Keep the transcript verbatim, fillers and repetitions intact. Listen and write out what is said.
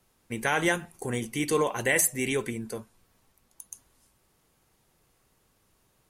In Italia con il titolo Ad est di Rio Pinto.